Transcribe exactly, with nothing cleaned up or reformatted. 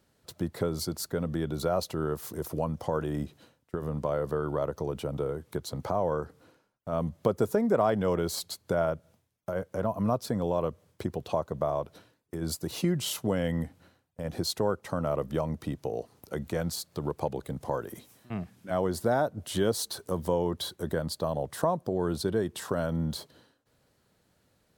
because it's going to be a disaster if, if one party driven by a very radical agenda gets in power. Um, but the thing that I noticed that I, I don't, I'm not seeing a lot of people talk about is the huge swing and historic turnout of young people against the Republican Party. Mm. Now, is that just a vote against Donald Trump, or is it a trend